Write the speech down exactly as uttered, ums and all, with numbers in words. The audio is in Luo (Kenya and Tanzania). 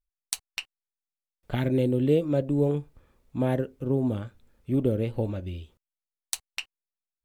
Kar neno lee maduong' mar Ruma yudore Homa Bay.